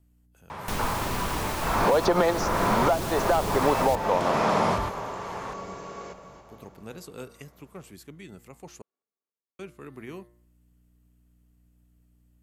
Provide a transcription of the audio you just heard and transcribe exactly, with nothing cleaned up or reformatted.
Og ikke minst veldig sterke mot bakgården. På troppen deres, jeg tror kanskje vi skal begynne fra forsvar, for det blir jo